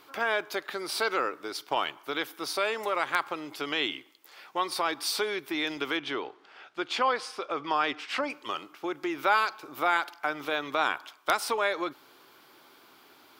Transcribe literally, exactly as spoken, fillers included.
prepared to consider at this point that if the same were to happen to me, once I'd sued the individual, the choice of my treatment would be that, that, and then that. That's the way it would